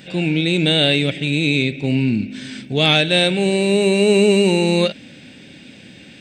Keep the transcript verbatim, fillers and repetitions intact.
لما يحييكم واعلموا